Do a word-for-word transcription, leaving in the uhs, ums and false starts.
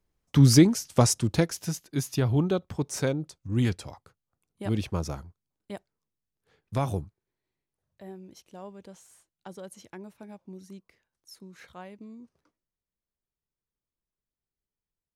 du singst, was du textest, ist ja hundert Prozent Real Talk, ja. würde ich mal sagen. Ja. Warum? Ähm, ich glaube, dass, also als ich angefangen habe, Musik zu schreiben,